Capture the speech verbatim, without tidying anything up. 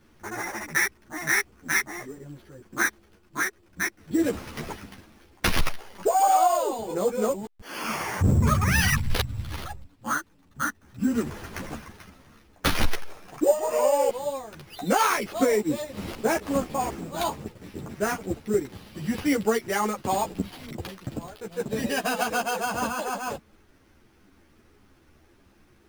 Right on the straight. Get him! Whoa! Nope, nope. Get him! Whoa! Lord. Nice, oh, baby. baby! That's what I'm talking about. Oh. That was pretty. Did you see him break down up top? Yeah.